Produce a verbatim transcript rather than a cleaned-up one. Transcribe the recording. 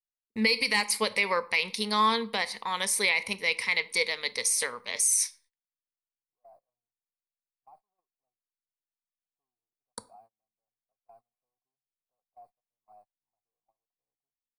Maybe that's what they were banking on, but honestly, I think they kind of did him a disservice. Yeah, and my favorite like, I remember like Diamond Trilogy. That, that's definitely my my favorite Marvel trilogy.